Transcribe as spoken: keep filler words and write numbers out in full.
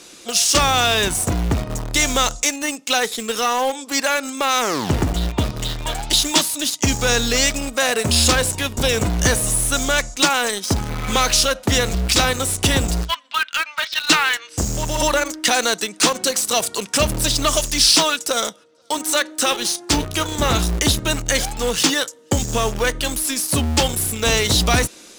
Scheiß, geh mal in den gleichen Raum wie dein Mann. Ich muss nicht überlegen, wer den Scheiß gewinnt. Es ist immer gleich. Marc schreit wie ein kleines Kind und brüllt irgendwelche Lines, wo, wo dann keiner den Kontext rafft und klopft sich noch auf die Schulter und sagt, hab ich gut gemacht. Ich bin echt nur hier, um paar Wack-M Cs zu bumsen. Ey, ich weiß